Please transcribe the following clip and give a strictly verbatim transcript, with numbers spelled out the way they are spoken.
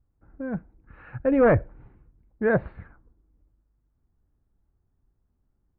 Yeah. Anyway, yes.